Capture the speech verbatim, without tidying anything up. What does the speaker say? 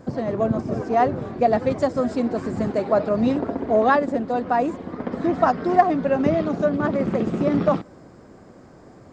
En el bono social, que a la fecha son ciento sesenta y cuatro mil hogares en todo el país, sus facturas en promedio no son más de seiscientos